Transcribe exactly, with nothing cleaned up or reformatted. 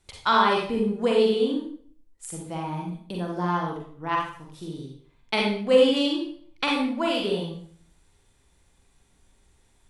"I've been waiting," said Van in a loud, wrathful key, "and waiting and waiting."